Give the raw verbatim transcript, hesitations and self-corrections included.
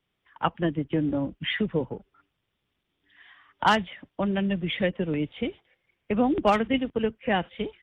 আপনাদের জন্য শুভ হোক। আজ অন্যান্য বিষয় তো রয়েছে এবং বড়দিন উপলক্ষে আছে